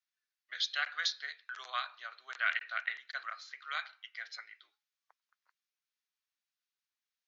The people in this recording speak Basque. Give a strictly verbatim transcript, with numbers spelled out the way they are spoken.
Besteak beste, loa, jarduera eta elikadura zikloak ikertzen ditu.